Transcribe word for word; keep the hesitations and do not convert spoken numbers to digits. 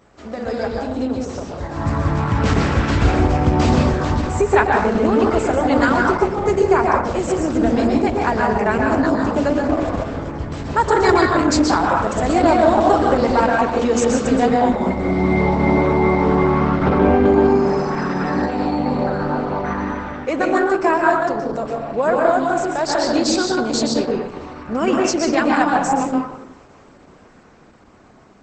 dello Yacht di Lusso. Si tratta dell'unico salone nautico dedicato esclusivamente alla grande nautica del porto. Ma torniamo al Principato per salire a bordo delle barche più esclusive al mondo. E da Monte Carlo è tutto. World World Special Edition finisce qui. Noi ci vediamo alla prossima.